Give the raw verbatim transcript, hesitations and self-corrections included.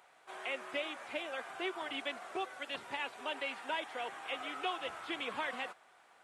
and Dave Taylor, they weren't even booked for this past Monday's Nitro, and you know that Jimmy Hart had